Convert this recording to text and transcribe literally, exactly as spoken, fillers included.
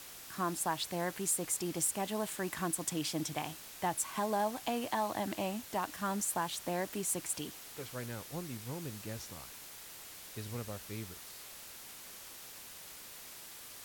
com slash therapy sixty to schedule a free consultation today. That's hello, A L M A dot com slash therapy sixty. Us right now on the Roman guest line is one of our favorites.